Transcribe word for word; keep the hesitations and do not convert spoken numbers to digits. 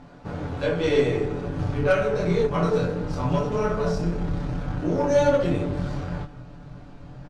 දැන් මේ පිටාරින්ද ගියේ මටද සම්මත කරාට පස්සේ ඕනෑම කෙනෙක්